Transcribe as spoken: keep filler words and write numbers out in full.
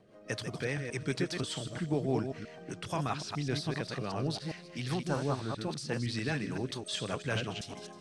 être père est peut-être son plus beau rôle. Le trois mars mille neuf cent quatre-vingt-onze, ils vont avoir le temps de s'amuser l'un et l'autre sur la plage d'Antibes.